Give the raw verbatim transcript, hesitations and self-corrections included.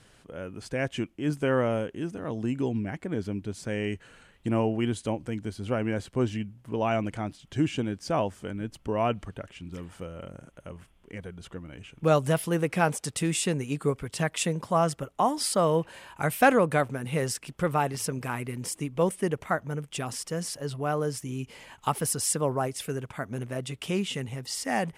uh, the statute, is there a is there a legal mechanism to say, you know, we just don't think this is right? I mean, I suppose you'd rely on the Constitution itself and its broad protections of uh, of anti-discrimination. Well, definitely the Constitution, the Equal Protection Clause, but also our federal government has provided some guidance. The, both the Department of Justice as well as the Office of Civil Rights for the Department of Education have said